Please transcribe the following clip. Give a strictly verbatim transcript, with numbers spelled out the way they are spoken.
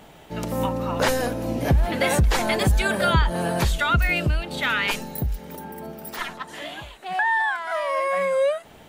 And this, and this dude got strawberry moonshine.